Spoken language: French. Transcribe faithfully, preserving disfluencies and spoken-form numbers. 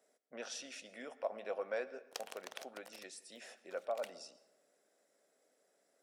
Myrchy figure parmi les remèdes contre les troubles digestifs et la paralysie.